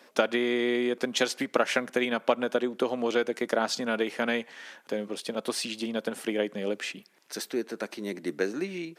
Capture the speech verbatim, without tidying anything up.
Tady je ten čerstvý prašan, který napadne tady u toho moře, tak je krásně nadejchaný. Ten je prostě na to sjíždění, na ten freeride nejlepší. Cestujete taky někdy bez lyží?